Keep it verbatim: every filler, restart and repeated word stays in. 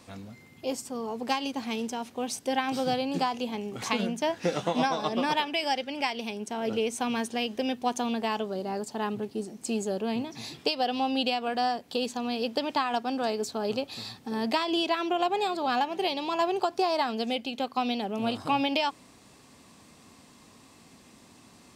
यस्तो अब गाली त खाइन्छ अफ कोर्स त्यो राम्रो गरे नि गाली खाइन्छ न नराम्रै गरे पनि गाली खाइन्छ अहिले समाजलाई एकदमै पचाउन गाह्रो भइरहेको छ राम्रो चिजहरू हैन त्यही भएर म मिडियाबाट केही समय एकदमै टाढा पनि रहेको छु अहिले गाली राम्रोलाई पनि आउँछ उहाँलाई मात्रै हैन मलाई पनि कति आइरा हुन्छ मेरो टिकटक कमेन्टहरुमा मैले कमेन्टै